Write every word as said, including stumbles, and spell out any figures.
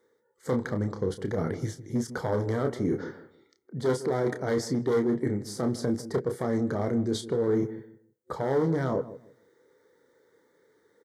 from coming close to God. He's, he's calling out to you. Just like I see David, in some sense, typifying God in this story, calling out